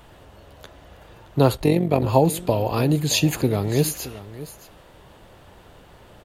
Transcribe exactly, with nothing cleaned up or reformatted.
Nachdem beim Hausbau einiges schiefgegangen ist,